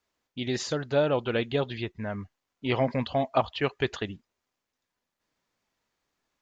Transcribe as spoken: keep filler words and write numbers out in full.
Il est soldat lors de la guerre du Viêt Nam, y rencontrant Arthur Petrelli.